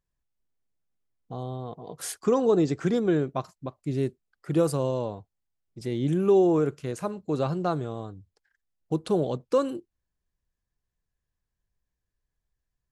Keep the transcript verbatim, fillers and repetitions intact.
어, 어, 그런 거는 이제 그림을 막, 막 이제 그려서 이제 일로 이렇게 삼고자 한다면 보통 어떤,